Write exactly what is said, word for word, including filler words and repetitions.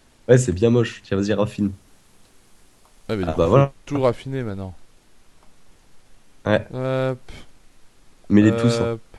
Ouais, c'est bien moche. Tiens, vas-y, raffine. Ouais, mais Ah du coup, bah faut voilà. tout raffiner maintenant. Ouais. Hop, Mets-les tous, hein. hop.